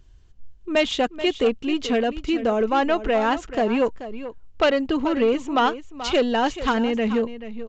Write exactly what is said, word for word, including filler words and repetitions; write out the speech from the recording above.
મેં શક્ય તેટલી ઝડપથી દોડવાનો પ્રયાસ કર્યો, પરંતુ હું રેસમાં છેલ્લા સ્થાને રહ્યો.